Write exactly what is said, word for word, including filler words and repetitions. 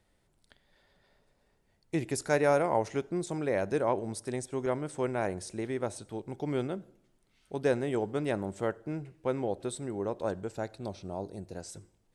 Yrkeskarriere avslutten som leder av omstillingsprogrammet for næringslivet i Vestre Toten kommune, og denne jobben gjennomførte den på en måte som gjorde at arbeidet fikk nasjonal interesse.